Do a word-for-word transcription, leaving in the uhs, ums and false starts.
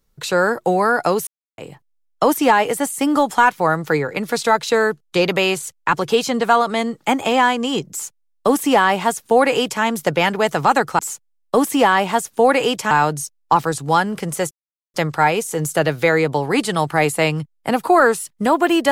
or O C I. O C I is a single platform for your infrastructure, database, application development, and A I needs. O C I has four to eight times the bandwidth of other clouds. O C I has four to eight clouds, offers one consistent price instead of variable regional pricing, and of course, nobody does